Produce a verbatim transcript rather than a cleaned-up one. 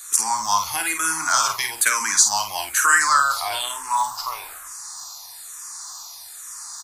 Long, long honeymoon. Other people tell me it's long, long trailer. Long, long trailer.